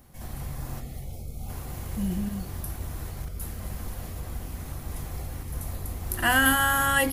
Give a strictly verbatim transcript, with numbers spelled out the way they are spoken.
Ai,